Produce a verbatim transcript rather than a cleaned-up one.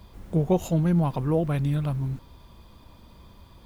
กูก็คงไม่เหมาะกับโลกใบนี้แล้วล่ะมึง